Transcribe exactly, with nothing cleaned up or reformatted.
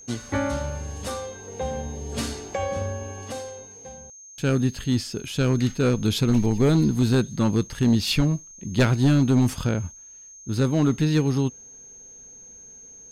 Chère auditrice, chers auditeurs de Chalonne-Bourgogne, vous êtes dans votre émission « Gardien de mon frère ». Nous avons le plaisir aujourd'hui